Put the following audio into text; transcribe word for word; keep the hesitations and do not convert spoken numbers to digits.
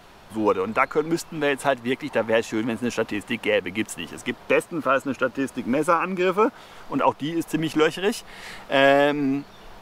wurde. Und da können, müssten wir jetzt halt wirklich, da wäre es schön, wenn es eine Statistik gäbe. Gibt es nicht. Es gibt bestenfalls eine Statistik Messerangriffe und auch die ist ziemlich löchrig. Ähm,